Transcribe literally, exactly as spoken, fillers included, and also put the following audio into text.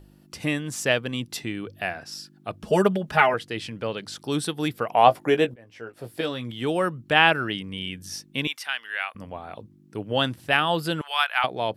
ten seventy-two S, a portable power station built exclusively for off-grid adventure, fulfilling your battery needs anytime you're out in the wild. The one thousand watt Outlaw